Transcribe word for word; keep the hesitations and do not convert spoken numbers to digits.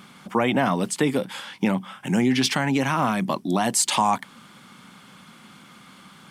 right now. Let's take a, you know, I know you're just trying to get high, but let's talk.